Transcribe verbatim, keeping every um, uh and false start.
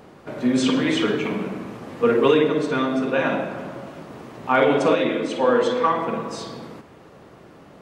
Do some research on it. But it really comes down to that. I will tell you, as far as confidence,